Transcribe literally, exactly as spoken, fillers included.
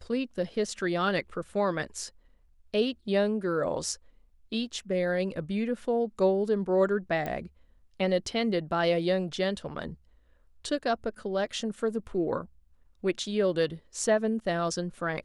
complete the histrionic performance, eight young girls, each bearing a beautiful gold-embroidered bag and attended by a young gentleman, took up a collection for the poor, which yielded seven thousand francs.